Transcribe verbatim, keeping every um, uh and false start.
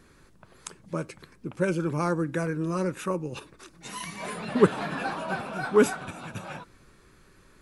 But the president of Harvard got in a lot of trouble with, with